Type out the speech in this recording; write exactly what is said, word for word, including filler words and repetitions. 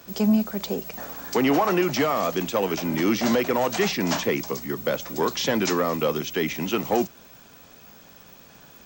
Give me a critique. When you want a new job in television news, you make an audition tape of your best work, send it around to other stations, and hope